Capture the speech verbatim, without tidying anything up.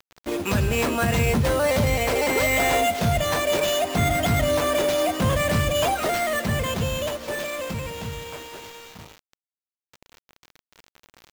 मने मरे दोए